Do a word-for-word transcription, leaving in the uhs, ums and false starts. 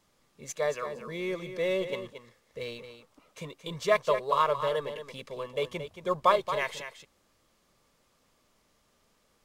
These guys are really big, and they can inject a lot of venom into people, and they can their bite can actually